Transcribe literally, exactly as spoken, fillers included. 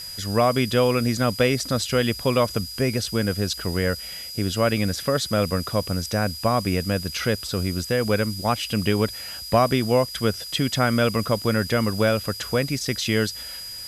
Robbie Dolan, he's now based in Australia, pulled off the biggest win of his career. He was riding in his first Melbourne Cup and his dad Bobby had made the trip, so he was there with him, watched him do it. Bobby worked with two-time Melbourne Cup winner Dermot Well for twenty-six years.